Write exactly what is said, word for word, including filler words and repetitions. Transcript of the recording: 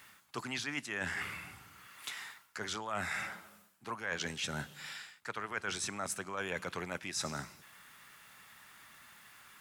Только не живите, как жила другая женщина, которая в этой же семнадцатой главе, о которой написано.